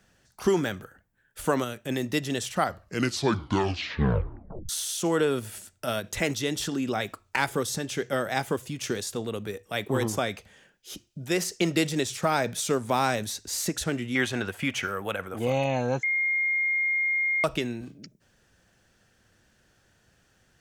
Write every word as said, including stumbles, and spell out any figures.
crew member from a, an indigenous tribe. And it's like that shit. Sort of uh, tangentially like Afrocentric or Afrofuturist a little bit, like where mm-hmm. it's like he, this indigenous tribe survives six hundred years into the future or whatever the fuck. Yeah, that's fucking